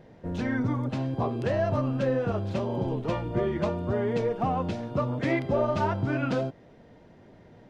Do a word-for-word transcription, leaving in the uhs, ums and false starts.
I live a little, don't be afraid of the people that will live.